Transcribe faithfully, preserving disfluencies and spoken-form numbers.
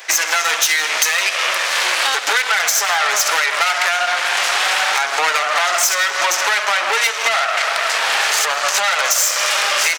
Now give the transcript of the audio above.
It's another June day. The Broodmount Siren's Grey Maca and Moylan Bouncer was bred by William Burke from Thurles.